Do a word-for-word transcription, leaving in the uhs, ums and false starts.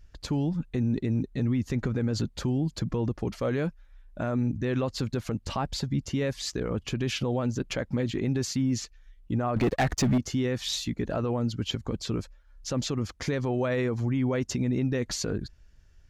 tool in, in, and we think of them as a tool to build a portfolio. Um, there are lots of different types of E T Fs. There are traditional ones that track major indices. You now get active E T Fs. You get other ones which have got sort of some sort of clever way of reweighting an index. So